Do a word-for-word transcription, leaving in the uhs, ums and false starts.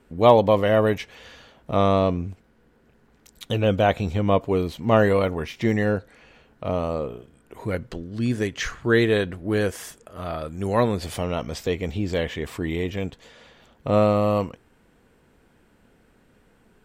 well above average. Um, and then backing him up was Mario Edwards Junior, uh, who I believe they traded with uh, New Orleans, if I'm not mistaken. He's actually a free agent. Um,